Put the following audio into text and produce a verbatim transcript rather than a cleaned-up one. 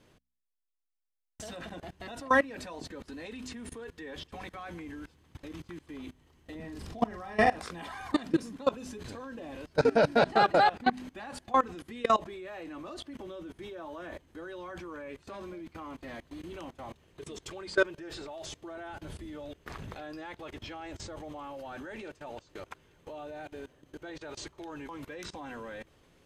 That's a radio telescope. It's an eighty-two foot dish, twenty-five meters, eighty-two feet, and it's pointed right at us now. I just noticed it turned at us. But, uh, that's part of the V L B A. Now, most people know the V L A, Very Large Array. Saw the movie Contact. You know what I'm talking about. It's those twenty-seven dishes all spread out in the field, and they act like a giant several mile wide radio telescope. Well, that, uh, based out of Sikorsky Baseline Array.